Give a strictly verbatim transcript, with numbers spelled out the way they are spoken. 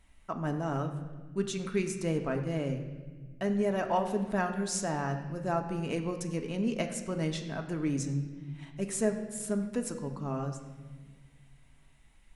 But my love, which increased day by day, and yet I often found her sad without being able to get any explanation of the reason, except some physical cause.